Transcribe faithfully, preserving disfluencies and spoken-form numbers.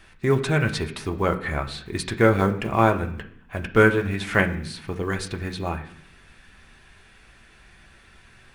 The alternative to the workhouse is to go home to Ireland and burden his friends for the rest of his life.